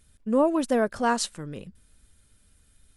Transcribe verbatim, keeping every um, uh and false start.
nor was there a class for me.